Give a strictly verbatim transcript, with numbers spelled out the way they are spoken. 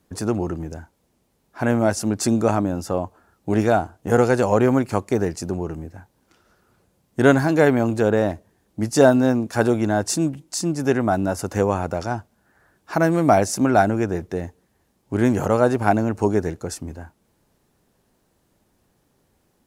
될지도 모릅니다. 하나님의 말씀을 증거하면서 우리가 여러 가지 어려움을 겪게 될지도 모릅니다. 이런 한가위 명절에 믿지 않는 가족이나 친, 친지들을 만나서 대화하다가 하나님의 말씀을 나누게 될 때 우리는 여러 가지 반응을 보게 될 것입니다.